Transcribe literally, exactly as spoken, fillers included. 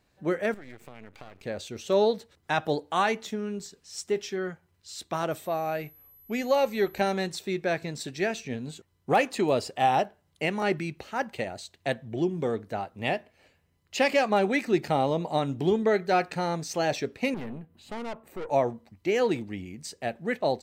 wherever your finer podcasts are sold. Apple iTunes, Stitcher, Spotify. We love your comments, feedback, and suggestions. Write to us at mibpodcast at bloomberg dot net. Check out my weekly column on bloomberg dot com slash opinion. Sign up for our daily reads at ritholtz